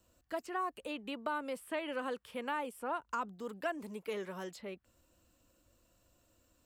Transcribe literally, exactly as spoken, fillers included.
कचराक एहि डिब्बामे सड़ि रहल खेनाइसँ आब दुर्गन्ध निकलि रहल छैक।